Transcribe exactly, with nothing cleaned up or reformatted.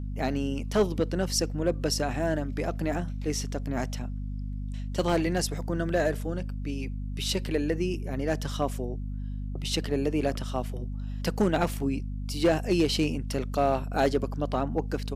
يعني تضبط نفسك ملبسة أحيانا بأقنعة ليست أقنعتها، تظهر للناس بحكم أنهم لا يعرفونك بالشكل الذي يعني لا تخافه بالشكل الذي لا تخافه. تكون عفوي تجاه أي شيء تلقاه. أعجبك مطعم وقفته